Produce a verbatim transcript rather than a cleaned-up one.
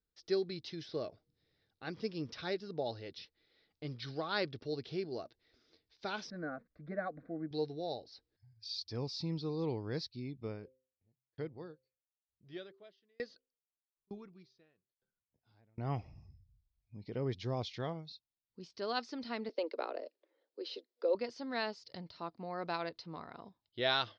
still be too slow. I'm thinking tie it to the ball hitch and drive to pull the cable up fast enough to get out before we blow the walls. Still seems a little risky, but could work. The other question is, who would we send? I don't know. We could always draw straws. We still have some time to think about it. We should go get some rest and talk more about it tomorrow. Yeah,